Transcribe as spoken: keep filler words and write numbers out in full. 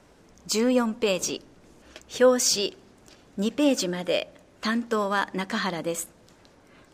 じゅうよんページ、表紙にページまで担当は中原です。